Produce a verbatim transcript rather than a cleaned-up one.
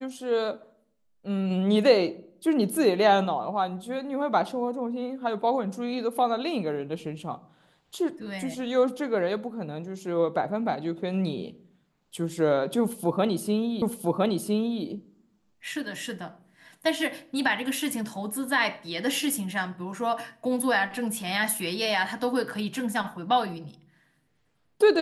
就是嗯，你得就是你自己恋爱脑的话，你觉得你会把生活重心还有包括你注意力都放在另一个人的身上，这就对，是又这个人又不可能就是百分百就跟你就是就符合你心意，就符合你心意。是的，是的。但是你把这个事情投资在别的事情上，比如说工作呀、挣钱呀、学业呀，它都会可以正向回报于你。对对